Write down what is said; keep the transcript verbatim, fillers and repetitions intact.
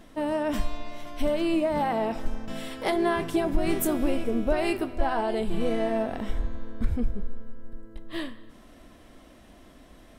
Hey, yeah. And I can't wait till we can break up out of here.